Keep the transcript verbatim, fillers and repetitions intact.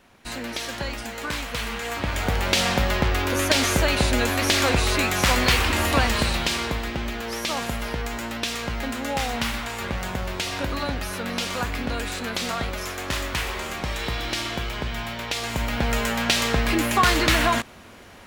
Sedated breathing. The sensation of viscose sheets on naked flesh. Soft and warm, but lonesome in the blackened ocean of night. Confined in the help